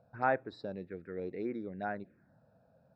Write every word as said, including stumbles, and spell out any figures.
high percentage of the rate, eighty or ninety,